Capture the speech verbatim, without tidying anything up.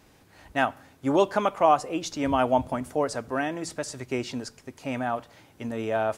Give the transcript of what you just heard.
Now, you will come across H D M I one point four. It's a brand new specification that came out in the uh,